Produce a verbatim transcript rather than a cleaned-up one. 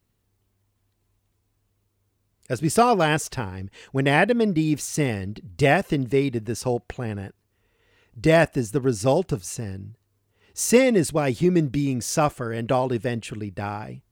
As we saw last time, when Adam and Eve sinned, death invaded this whole planet. Death is the result of sin. Sin is why human beings suffer and all eventually die.